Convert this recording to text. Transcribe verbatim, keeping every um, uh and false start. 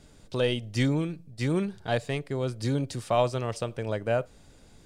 play Dune, Dune, I think it was Dune two thousand or something like that.